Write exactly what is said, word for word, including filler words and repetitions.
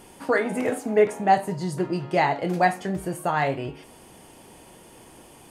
Craziest mixed messages that we get in Western society.